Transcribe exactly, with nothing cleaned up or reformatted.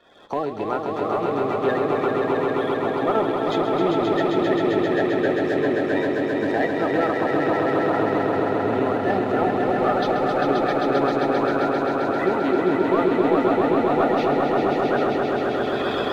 قائد جماعة الفطار مرة بيكتشف مين ساعتها بيعرف من وقتها الفرعون ما قدرش يسأله الحين بيقول